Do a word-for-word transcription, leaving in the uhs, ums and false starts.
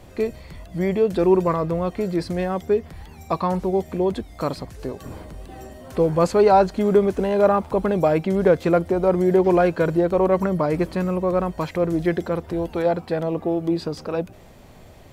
के वीडियो ज़रूर बना दूंगा कि जिसमें आप अकाउंटों को क्लोज कर सकते हो। तो बस भाई आज की वीडियो में इतना ही। अगर आपको अपने भाई की वीडियो अच्छी लगती है तो यार वीडियो को लाइक कर दिया करो, और अपने भाई के चैनल को अगर आप फर्स्ट बार विजिट करते हो तो यार चैनल को भी सब्सक्राइब